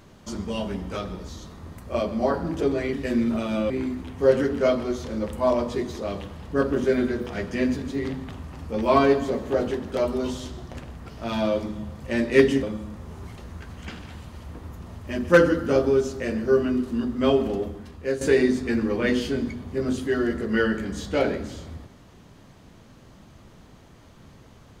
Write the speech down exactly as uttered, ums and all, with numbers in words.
involving Douglas. Uh, Martin Delany and uh, Frederick Douglass and the politics of representative identity, the lives of Frederick Douglass um, and edu and Frederick Douglass and Herman Melville, Essays in Relation Hemispheric American Studies.